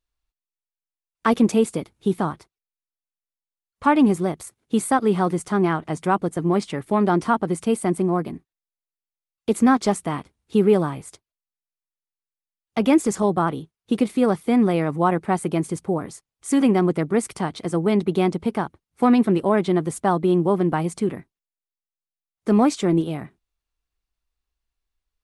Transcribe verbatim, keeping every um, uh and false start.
I can taste it, he thought. Parting his lips, he subtly held his tongue out as droplets of moisture formed on top of his taste-sensing organ. It's not just that, he realized. Against his whole body, he could feel a thin layer of water press against his pores, soothing them with their brisk touch as a wind began to pick up, forming from the origin of the spell being woven by his tutor. The moisture in the air.